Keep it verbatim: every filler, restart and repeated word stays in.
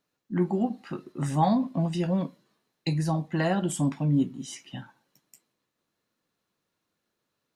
Le groupe vend environ exemplaires de son premier disque.